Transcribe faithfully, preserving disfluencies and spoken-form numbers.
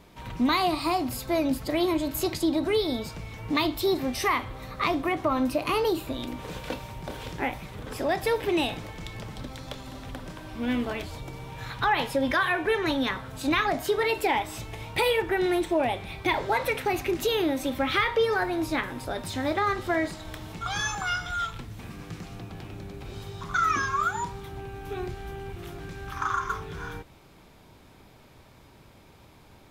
My head spins three hundred sixty degrees. My teeth were trapped. I grip onto anything. All right, so let's open it. Come on, boys. All right, so we got our Grimling out. So now let's see what it does. Pet your Grimling's forehead. Pet once or twice continuously for happy, loving sounds. So let's turn it on first.